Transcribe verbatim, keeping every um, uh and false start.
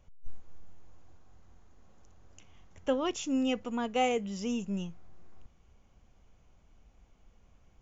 кто очень мне помогает в жизни